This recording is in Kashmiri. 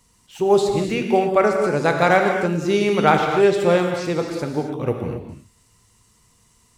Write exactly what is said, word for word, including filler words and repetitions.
سُہ اوس ہندی قوم پرست رضاکارانہٕ تنظیٖم راشٹریہ سویم سیوک سنگھُک رُکُن۔